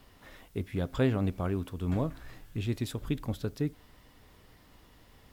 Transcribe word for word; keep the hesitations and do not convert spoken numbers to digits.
Et puis après, j'en ai parlé autour de moi et j'ai été surpris de constater